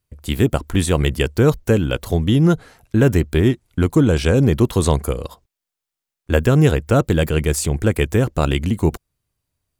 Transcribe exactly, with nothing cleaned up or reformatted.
activés par plusieurs médiateurs tels la thrombine, l'A D P, le collagène et d'autres encore. La dernière étape est l'agrégation plaquettaire par les glycoprotéines.